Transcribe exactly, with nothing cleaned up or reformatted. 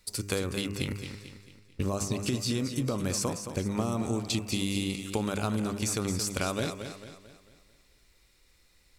to tail eating. Vlastne keď jem iba mäso, tak mám určitý pomer aminokyselín v strave